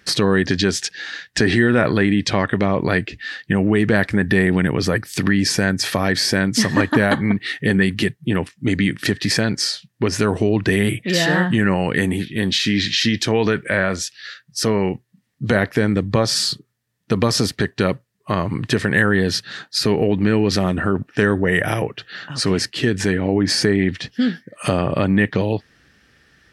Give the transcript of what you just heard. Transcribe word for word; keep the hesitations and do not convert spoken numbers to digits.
story to just to hear that lady talk about, like, you know, way back in the day when it was like three cents, five cents, something like that. And, and they'd get, you know, maybe fifty cents was their whole day, yeah. you know, and he, and she, she told it as, so back then the bus, the buses picked up um, different areas. So Old Mill was on her, their way out. Okay. So as kids, they always saved hmm. uh, a nickel